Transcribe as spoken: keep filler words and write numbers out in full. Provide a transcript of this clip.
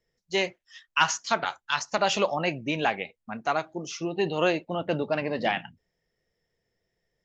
যে আস্থাটা আস্থাটা আসলে অনেক দিন লাগে, মানে তারা কোন শুরুতেই ধরো কোনো একটা দোকানে কিন্তু যায় না।